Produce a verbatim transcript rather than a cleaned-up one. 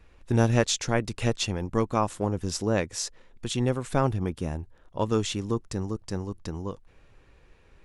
The nuthatch tried to catch him and broke off one of his legs, but she never found him again, although she looked and looked and looked and looked.